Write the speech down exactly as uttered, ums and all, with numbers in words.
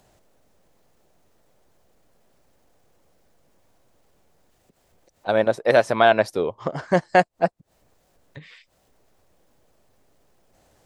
A menos esa semana no estuvo.